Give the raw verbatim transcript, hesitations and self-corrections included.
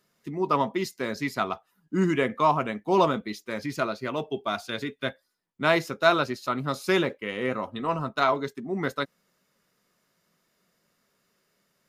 muutaman pisteen sisällä, yhden, kahden, kolmen pisteen sisällä siellä loppupäässä, ja sitten näissä tällaisissa on ihan selkeä ero, niin onhan tämä oikeasti mun mielestä